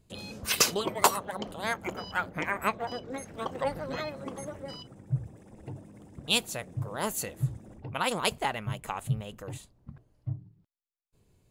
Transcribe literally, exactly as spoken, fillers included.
It's aggressive, but I like that in my coffee makers.